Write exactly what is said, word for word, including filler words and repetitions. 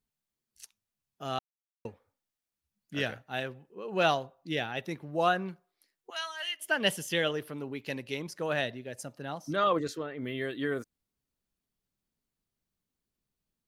Uh, yeah, okay. I, well, yeah, I think one, well, it's not necessarily from the weekend of games. Go ahead. You got something else? No, we just want, I mean, you're, you're,